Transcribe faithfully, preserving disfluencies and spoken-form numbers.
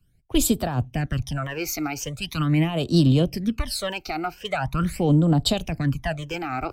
Qui si tratta, per chi non avesse mai sentito nominare Elliott, di persone che hanno affidato al fondo una certa quantità di denaro